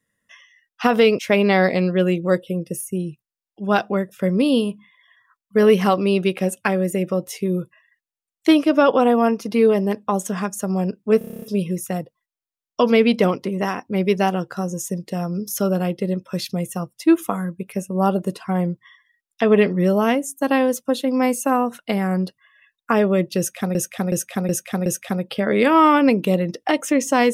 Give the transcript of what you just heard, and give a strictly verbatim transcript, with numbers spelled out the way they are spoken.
having a trainer and really working to see what worked for me really helped me because I was able to think about what I wanted to do and then also have someone with me who said, oh, maybe don't do that. Maybe that'll cause a symptom, so that I didn't push myself too far, because a lot of the time I wouldn't realize that I was pushing myself and I would just kind of, just kind of, just kind of, just kind of, just kind of carry on and get into exercise